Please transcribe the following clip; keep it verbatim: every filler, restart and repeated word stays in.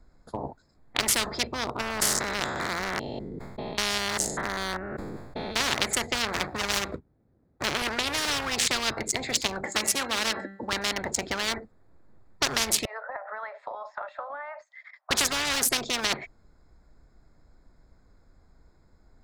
And so people also, and, um, yeah, it's a thing. I feel like it may not always show up. It's interesting because I see a lot of women in particular, but men too, who have really full social lives, which is why I was thinking that